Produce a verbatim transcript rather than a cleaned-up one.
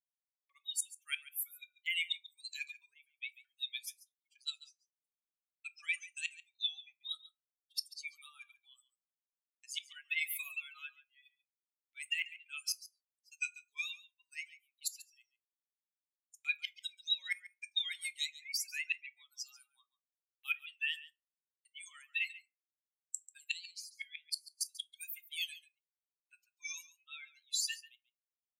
but I'm also praying for anyone who will ever believe in me from their message, which is us. I pray that they will all be one, just as you and I are one. As you were in me, Father, and I in you, may they be in us, so that the world will believe you sent me. I've given them glory, the glory you gave me, so they may be one as I am one. I'm in them, and you are in me. May they experience such perfect unity that the world will know that you sent me